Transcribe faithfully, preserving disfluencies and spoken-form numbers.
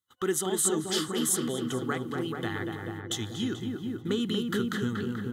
but is also traceable directly back to you. Maybe Cocoon.